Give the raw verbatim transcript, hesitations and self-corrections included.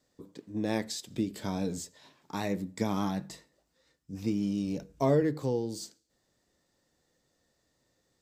next because I've got the articles